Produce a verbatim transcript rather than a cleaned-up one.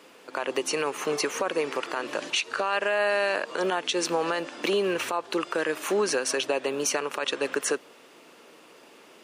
care dețin o funcție foarte importantă și care în acest moment, prin faptul că refuză să-și dea demisia, nu face decât să